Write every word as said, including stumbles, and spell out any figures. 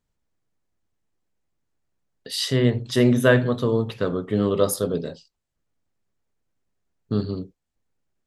Şey, Cengiz Aytmatov'un kitabı Gün Olur Asra Bedel. Hı hı.